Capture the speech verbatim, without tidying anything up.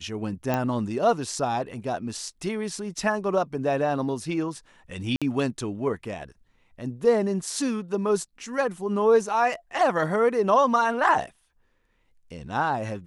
She went down on the other side and got mysteriously tangled up in that animal's heels, and he went to work at it. And then ensued the most dreadful noise I ever heard in all my life. And I have